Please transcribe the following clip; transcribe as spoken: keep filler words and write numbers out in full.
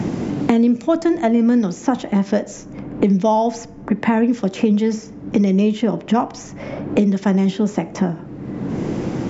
An important element of such efforts involves preparing for changes in the nature of jobs in the financial sector.